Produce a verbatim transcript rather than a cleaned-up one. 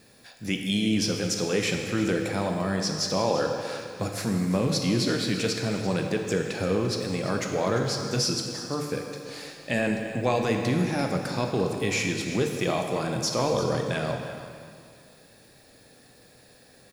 the ease of installation through their Calamares installer. But for most users who just kind of want to dip their toes in the Arch waters, this is perfect. And while they do have a couple of issues with the offline installer right now,